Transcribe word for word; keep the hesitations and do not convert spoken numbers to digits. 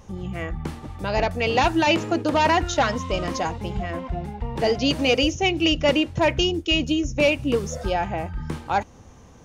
ही हैं, मगर अपने लव लाइफ को दोबारा चांस देना चाहती हैं। दलजीत ने रिसेंटली करीब थर्टीन केजीज वेट लूज किया है और